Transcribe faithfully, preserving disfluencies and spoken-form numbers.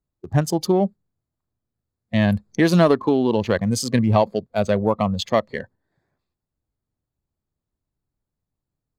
the pencil tool. And here's another cool little trick, and this is going to be helpful as I work on this truck here.